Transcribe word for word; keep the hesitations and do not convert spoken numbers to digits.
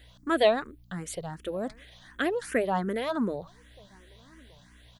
"Mother," I said afterward, "I'm afraid I'm an animal."